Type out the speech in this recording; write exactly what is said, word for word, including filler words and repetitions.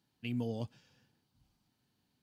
anymore.